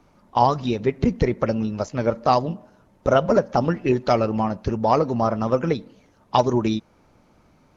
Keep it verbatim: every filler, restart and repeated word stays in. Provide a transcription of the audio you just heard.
ஆகிய வெற்றி திரைப்படங்களின் வசனகர்த்தாவும் பிரபல தமிழ் எழுத்தாளருமான திரு பாலகுமாரன் அவர்களை அவருடைய